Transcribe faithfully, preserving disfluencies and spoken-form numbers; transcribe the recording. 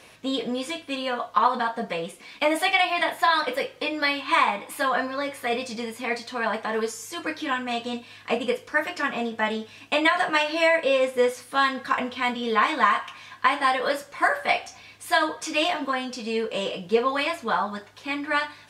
the music video all about the bass. And the second I hear that song, it's like in my head. So I'm really excited to do this hair tutorial. I thought it was super cute on Megan. I think it's perfect on anybody. And now that my hair is this fun cotton candy lilac, I thought it was perfect. So today I'm going to do a giveaway as well with Kendra